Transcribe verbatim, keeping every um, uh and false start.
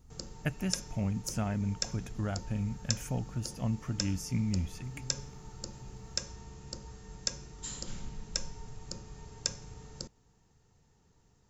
At this point Simon quit rapping and focused on producing music.